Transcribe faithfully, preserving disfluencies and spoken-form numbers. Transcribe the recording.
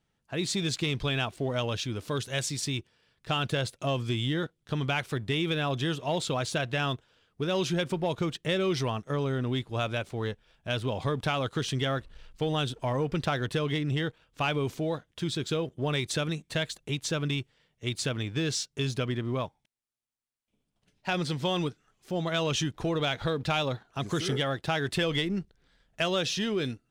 How do you see this game playing out for L S U? The first S E C contest of the year. Coming back for Dave in Algiers. Also, I sat down with L S U head football coach Ed Orgeron earlier in the week. We'll have that for you as well. Herb Tyler, Christian Garrick. Phone lines are open. Tiger Tailgating here. five oh four, two six oh, one eight seven oh. Text eight seven oh, eight seven oh. This is W W L. Having some fun with former L S U quarterback Herb Tyler. I'm yes, Christian sir. Garrick. Tiger Tailgating. L S U and